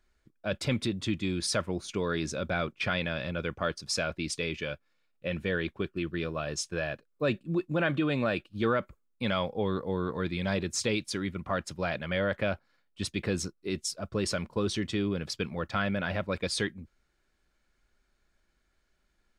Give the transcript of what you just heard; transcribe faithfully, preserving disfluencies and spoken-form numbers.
attempted to do several stories about China and other parts of Southeast Asia, and very quickly realized that, like, w- when I'm doing like Europe, you know, or, or or the United States, or even parts of Latin America, just because it's a place I'm closer to and have spent more time in, I have like a certain